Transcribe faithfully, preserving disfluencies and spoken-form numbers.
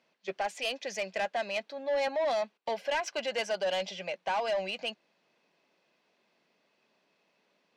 de pacientes em tratamento no Hemoan. O frasco de desodorante de metal é um item